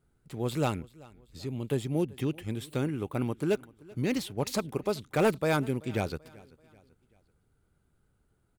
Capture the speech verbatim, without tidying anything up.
ژٕ وۄزلان زِ منتظمو دیت ہندوستٲنۍ لوٗکن متعلق میٲنس واٹس ایپ گروپس غلط بیان دنک اجازت۔